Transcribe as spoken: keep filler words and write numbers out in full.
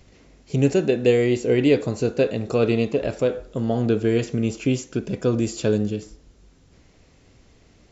he noted that there is already A concerted and coordinated effort among the various ministries to tackle these challenges